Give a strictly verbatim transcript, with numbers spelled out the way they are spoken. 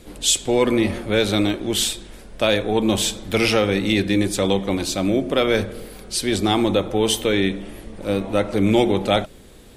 sporni vezane uz taj odnos države i jedinica lokalne samouprave. Svi znamo da postoji dakle mnogo takvih